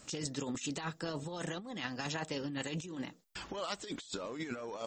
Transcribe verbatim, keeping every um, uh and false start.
acest drum și dacă vor rămâne angajate în regiune. Well, I think so. You know, uh,